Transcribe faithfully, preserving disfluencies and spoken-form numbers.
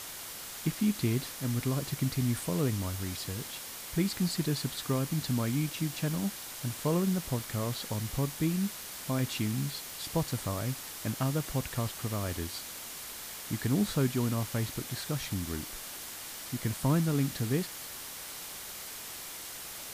If you did and would like to continue following my research, please consider subscribing to my YouTube channel and following the podcast on Podbean, iTunes, Spotify and other podcast providers. You can also join our Facebook discussion group. You can find the link to this